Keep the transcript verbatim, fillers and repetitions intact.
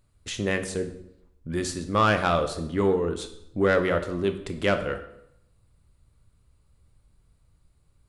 She answered, "This is my house and yours, where we are to live together."